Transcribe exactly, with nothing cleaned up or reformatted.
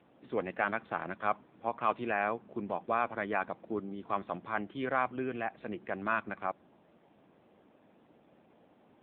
ส่วนในการรักษานะครับเพราะคราวที่แล้วคุณบอกว่าภรรยากับคุณมีความสัมพันธ์ที่ราบรื่นและสนิทกันมากนะครับ